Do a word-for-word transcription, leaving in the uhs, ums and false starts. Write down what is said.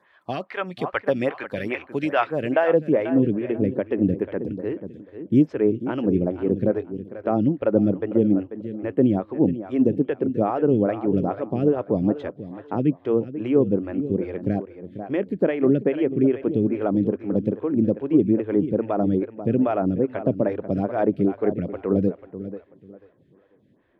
ஆக்கிரமிக்கப்பட்ட மேற்கு கரையில் புதிதாக இரண்டாயிரத்தி ஐநூறு வீடுகளை கட்டுகின்ற திட்டத்திற்கு இஸ்ரேல் அனுமதி வழங்கியிருக்கிறது. தானும் பிரதமர் பெஞ்சமின் நெத்தனியாகவும் இந்த திட்டத்திற்கு ஆதரவு வழங்கியுள்ளதாக பாதுகாப்பு அமைச்சர் அவிக்டோர் லியோபெர்மன் கூறியிருக்கிறார். மேற்கு கரையில் உள்ள பெரிய குடியிருப்பு தொகுதிகள் அமைந்திருக்கும் இடத்திற்குள் இந்த புதிய வீடுகளில் பெரும்பாலானவை பெரும்பாலானவை கட்டப்பட இருப்பதாக அறிக்கையில் குறிப்பிடப்பட்டுள்ளது.